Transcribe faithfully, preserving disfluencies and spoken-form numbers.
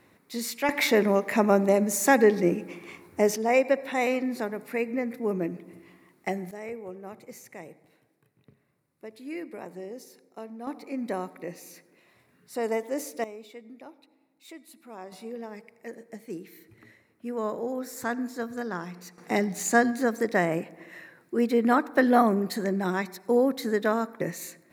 Destruction will come on them suddenly, as labour pains on a pregnant woman, and they will not escape. But you, brothers, are not in darkness, so that this day should not should surprise you like a, a thief. You are all sons of the light and sons of the day. We do not belong to the night or to the darkness.